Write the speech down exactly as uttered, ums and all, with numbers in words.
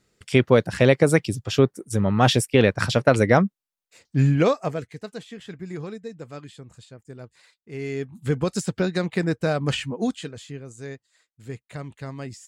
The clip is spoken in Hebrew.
תקריא פה את החלק הזה, כי זה פשוט, זה ממש הזכיר לי, אתה חשבת על זה גם? לא, אבל כתבת שיר של בילי הולידיי, דבר ראשון חשבתי עליו, ובוא תספר גם כן את המשמעות של השיר הזה, וכמה